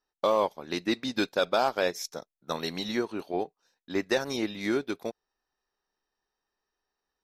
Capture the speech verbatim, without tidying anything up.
Or, les débits de tabac restent, dans les milieux ruraux, les derniers lieux de consommation.